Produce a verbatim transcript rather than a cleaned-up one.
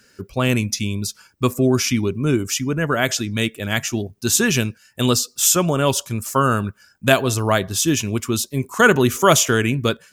planning teams before she would move. She would never actually make an actual decision unless someone else confirmed that was the right decision, which was incredibly frustrating, but